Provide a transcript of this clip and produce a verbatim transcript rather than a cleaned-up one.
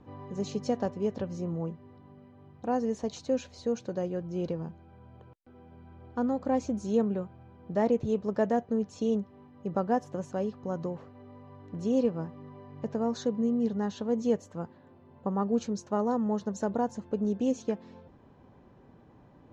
защитят от ветров зимой. Разве сочтешь все, что дает дерево? Оно красит землю, дарит ей благодатную тень и богатство своих плодов. Дерево – это волшебный мир нашего детства. По могучим стволам можно взобраться в поднебесье